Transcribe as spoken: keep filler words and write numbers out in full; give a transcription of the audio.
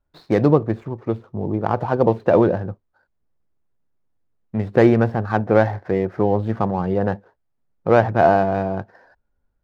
يا دوبك بيصرفوا فلوسهم وبيبعتوا حاجة بسيطة أوي لأهلهم. مش زي مثلا حد رايح في في وظيفة معينة، رايح بقى